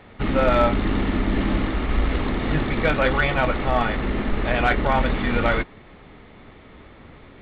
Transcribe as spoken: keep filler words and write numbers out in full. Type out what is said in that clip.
Uh, just because I ran out of time, and I promised you that I would